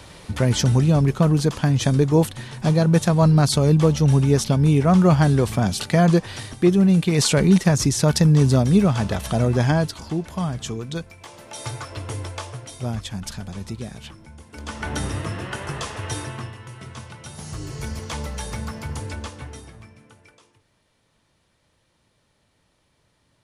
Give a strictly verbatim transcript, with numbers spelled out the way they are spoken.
رئیس جمهوری آمریکا روز پنجشنبه گفت اگر بتوان مسائل با جمهوری اسلامی ایران را حل و فصل کرد بدون اینکه اسرائیل تأسیسات نظامی را هدف قرار دهد خوب خواهد شد. و چند خبر دیگر.